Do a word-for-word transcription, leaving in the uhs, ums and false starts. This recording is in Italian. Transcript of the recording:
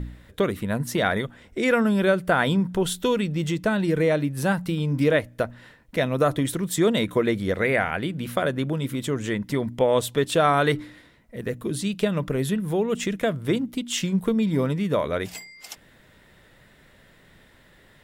settore finanziario erano in realtà impostori digitali realizzati in diretta, che hanno dato istruzione ai colleghi reali di fare dei bonifici urgenti un po' speciali, ed è così che hanno preso il volo circa venticinque milioni di dollari.